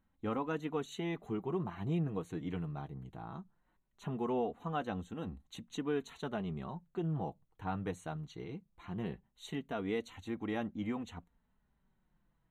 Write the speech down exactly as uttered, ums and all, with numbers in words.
여러 가지 것이 골고루 많이 있는 것을 이루는 말입니다. 참고로 황하장수는 집집을 찾아다니며 끈목, 담배쌈지, 바늘, 실 따위에 자질구레한 일용 잡